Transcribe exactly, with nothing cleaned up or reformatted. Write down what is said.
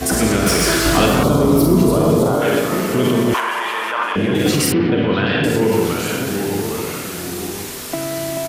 Ale